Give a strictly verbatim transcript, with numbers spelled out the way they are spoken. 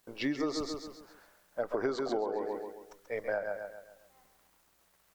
In Jesus and for his glory, amen.